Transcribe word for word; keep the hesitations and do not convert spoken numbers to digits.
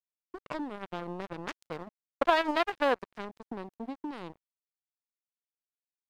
Not only have I never met him, but I have never heard the Countess mention his name.